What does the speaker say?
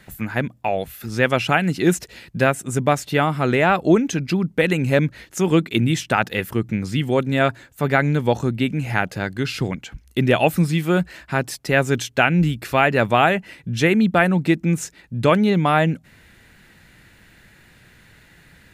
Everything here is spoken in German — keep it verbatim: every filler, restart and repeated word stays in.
Hoffenheim auf. Sehr wahrscheinlich ist, dass Sebastian Haller und Jude Bellingham zurück in die Startelf rücken. Sie wurden ja vergangene Woche gegen Hertha geschont. In der Offensive hat Terzic dann die Qual der Wahl. Jamie Bino-Gittens, Doniel Malen